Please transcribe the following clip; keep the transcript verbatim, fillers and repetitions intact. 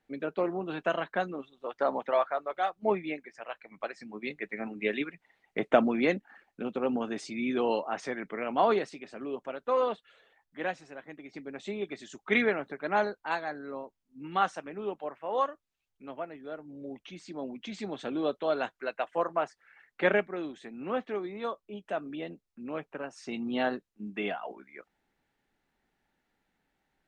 mientras todo el mundo se está rascando, nosotros estábamos trabajando acá. Muy bien que se rasquen, me parece muy bien que tengan un día libre, está muy bien. Nosotros hemos decidido hacer el programa hoy, así que saludos para todos. Gracias a la gente que siempre nos sigue, que se suscribe a nuestro canal, háganlo más a menudo, por favor. Nos van a ayudar muchísimo, muchísimo. Saludo a todas las plataformas que reproducen nuestro video y también nuestra señal de audio.